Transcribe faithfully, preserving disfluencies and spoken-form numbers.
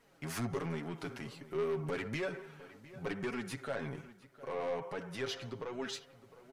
и выборной вот этой борьбе, борьбе радикальной, поддержки добровольческих